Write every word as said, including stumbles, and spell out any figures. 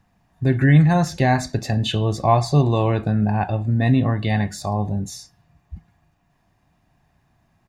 The greenhouse gas potential is also lower than that of many organic solvents.